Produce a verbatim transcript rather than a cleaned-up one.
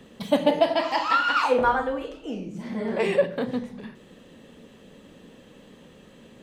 Hey, Mama Louise.